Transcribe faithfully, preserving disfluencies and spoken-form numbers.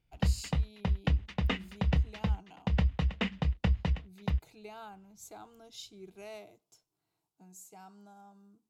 și vicleană. Viclean înseamnă șiret, înseamnă